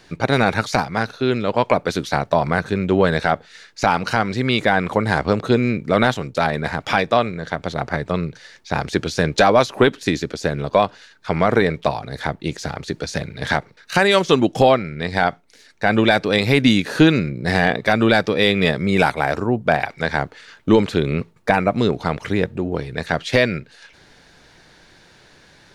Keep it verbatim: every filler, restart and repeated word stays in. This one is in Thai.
พัฒนาทักษะมากขึ้นแล้วก็กลับไปศึกษาต่อมากขึ้นด้วยนะครับสามคำที่มีการค้นหาเพิ่มขึ้นแล้วน่าสนใจนะฮะ Python นะครับภาษา Python สามสิบเปอร์เซ็นต์ JavaScript สี่สิบเปอร์เซ็นต์ แล้วก็คำว่าเรียนต่อนะครับอีก สามสิบเปอร์เซ็นต์ นะครับค่านิยมส่วนบุคคลนะครับการดูแลตัวเองให้ดีขึ้นนะฮะการดูแลตัวเองเนี่ยมีหลากหลายรูปแบบนะครับรวมถึงการรับมือกับความเครียดด้วยนะครับเช่น